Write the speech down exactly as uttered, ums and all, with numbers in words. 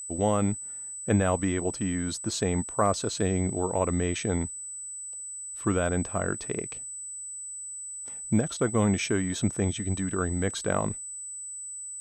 one and now be able to use the same processing or automation for that entire take. Next, I'm going to show you some things you can do during mixdown.